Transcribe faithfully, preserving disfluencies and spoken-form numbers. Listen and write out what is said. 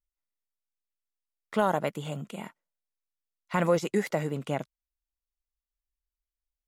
Klaara veti henkeä. Hän voisi yhtä hyvin kertoa.